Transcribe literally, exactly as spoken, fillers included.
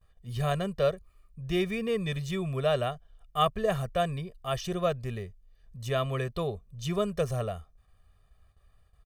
ह्यानंतर देवीने निर्जीव मुलाला आपल्या हातांनी आशीर्वाद दिले, ज्यामुळे तो जिवंत झाला.